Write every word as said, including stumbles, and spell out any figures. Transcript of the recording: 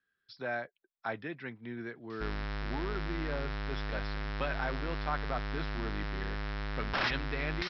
that I did drink knew that were worthy of discussing. But I will talk about this worthy beer from Jim Dandy